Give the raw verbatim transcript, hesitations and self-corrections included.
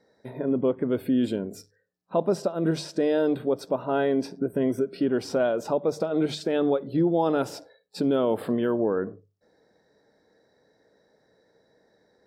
in the book of Ephesians. Help us to understand what's behind the things that Peter says. Help us to understand what you want us to know from your word.